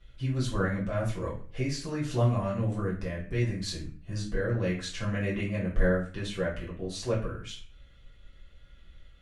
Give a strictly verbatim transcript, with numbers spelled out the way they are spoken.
He was wearing a bathrobe, hastily flung on over a damp bathing suit, his bare legs terminating in a pair of disreputable slippers.